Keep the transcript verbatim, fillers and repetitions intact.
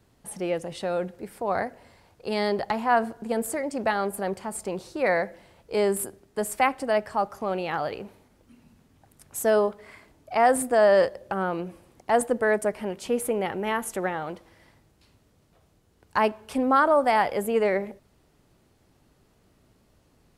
as I showed before. And I have the uncertainty bounds that I'm testing here is this factor that I call coloniality. So as the, um, as the birds are kind of chasing that mast around, I can model that as either